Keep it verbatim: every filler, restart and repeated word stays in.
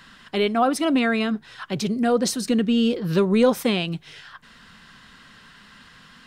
I didn't know I was going to marry him. I didn't know this was going to be the real thing.